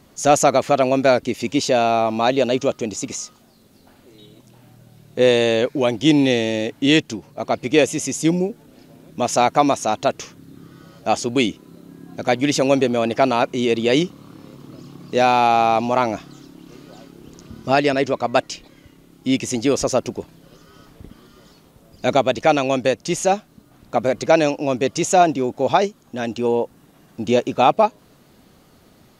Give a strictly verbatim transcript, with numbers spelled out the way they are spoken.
Sasa akafuata ng'ombe akifikisha mahali anaitwa twenty-six. Eh, wengine yetu akapigia sisi simu masaa kama saa tatu asubuhi. Akajulisha ng'ombe imeonekana area hii ya Murang'a. Mahali anaitwa Kabati. Hii Kisinjio sasa tuko. Akapatikana ng'ombe tisa, akapatikana ng'ombe tisa ndio uko hai na ndio ndio iko hapa.